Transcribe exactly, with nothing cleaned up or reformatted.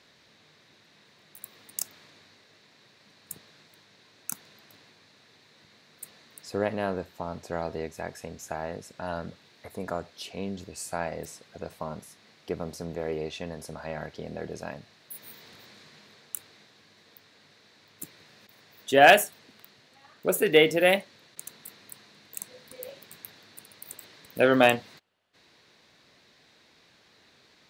So right now the fonts are all the exact same size. Um, I think I'll change the size of the fonts, give them some variation and some hierarchy in their design. Jess? What's the date today? Never mind.